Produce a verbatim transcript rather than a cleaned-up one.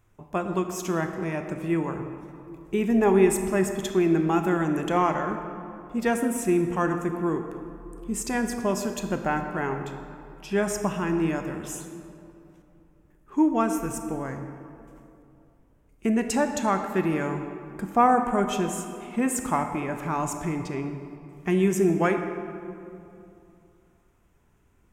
but looks directly at the viewer. Even though he is placed between the mother and the daughter, he doesn't seem part of the group. He stands closer to the background, just behind the others. Who was this boy? In the TED Talk video, Kafar approaches his copy of Hal's painting and using white